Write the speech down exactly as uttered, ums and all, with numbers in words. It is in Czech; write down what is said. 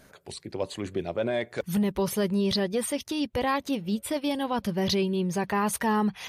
poskytovat služby navenek. V neposlední řadě se chtějí Piráti více věnovat veřejným zakázkám.